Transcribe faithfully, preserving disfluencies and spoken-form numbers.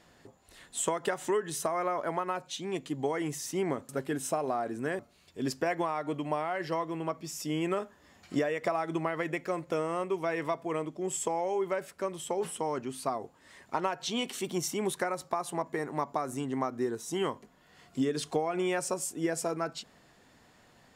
Só que a flor de sal, ela é uma natinha que boia em cima daqueles salares, né? Eles pegam a água do mar, jogam numa piscina, e aí aquela água do mar vai decantando, vai evaporando com o sol e vai ficando só o sódio, o sal. A natinha que fica em cima, os caras passam uma, uma pazinha de madeira assim, ó, e eles colhem essas, e essa natinha...